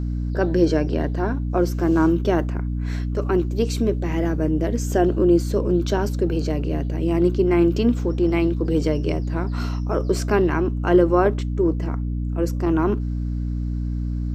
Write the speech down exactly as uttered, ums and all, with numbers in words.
कब भेजा गया था और उसका नाम क्या था? तो अंतरिक्ष में पहला बंदर सन उन्नीस सौ उनचास को भेजा गया था, यानी कि उन्नीस सौ उनचास को भेजा गया था और उसका नाम अल्बर्ट टू था और उसका नाम